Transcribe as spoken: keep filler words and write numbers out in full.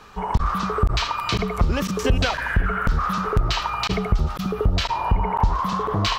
Listen up.